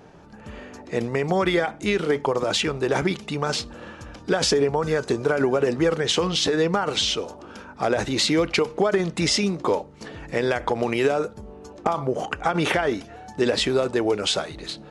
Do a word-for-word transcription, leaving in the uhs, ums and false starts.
En memoria y recordación de las víctimas, la ceremonia tendrá lugar el viernes once de marzo a las dieciocho cuarenta y cinco en la comunidad Amijay de la ciudad de Buenos Aires.